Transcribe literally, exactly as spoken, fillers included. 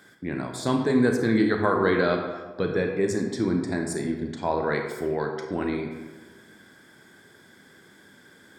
you know, something that's going to get your heart rate up, but that isn't too intense that you can tolerate for twenty,